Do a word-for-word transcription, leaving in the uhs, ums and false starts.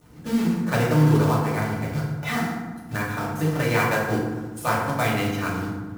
คราวนี้ต้องดูระหว่างในการแข่งขันนะครับซึ่งภรรยาจะถูกซัดเข้าไปในชั้น